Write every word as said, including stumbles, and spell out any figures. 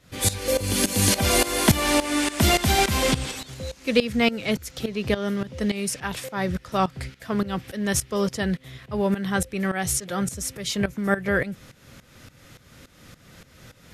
Good evening, it's Katie Gillen with the news at five o'clock. Coming up in this bulletin, a woman has been arrested on suspicion of murder in